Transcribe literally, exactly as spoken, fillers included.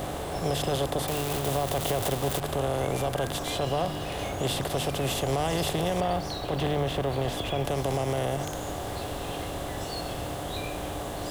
Myślę, że to są dwa takie atrybuty, które zabrać trzeba, jeśli ktoś oczywiście ma. Jeśli nie ma, podzielimy się również sprzętem, bo mamy